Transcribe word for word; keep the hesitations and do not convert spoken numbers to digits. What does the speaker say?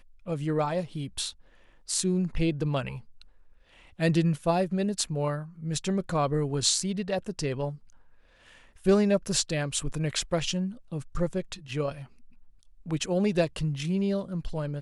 of Uriah Heeps soon paid the money, and in five minutes more Mister Micawber was seated at the table, filling up the stamps with an expression of perfect joy, which only that congenial employment